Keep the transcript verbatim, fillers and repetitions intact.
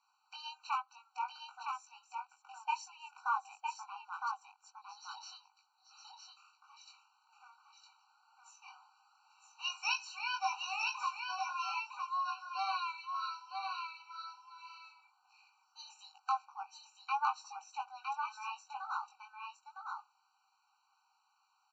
Being trapped in dark and closed spaces, especially in closets, especially in closets when I'm not here. Two. Is it true that Eric has full of hair? Easy, of course. Easy. I watched him struggling to memorize them all. To memorize them all.